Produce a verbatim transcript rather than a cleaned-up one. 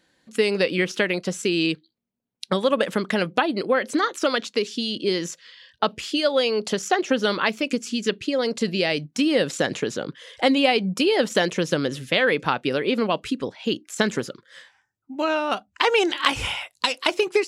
thing that you're starting to see a little bit from kind of Biden, where it's not so much that he is appealing to centrism. I think it's he's appealing to the idea of centrism. And the idea of centrism is very popular, even while people hate centrism. Well, I mean, I, I I think there's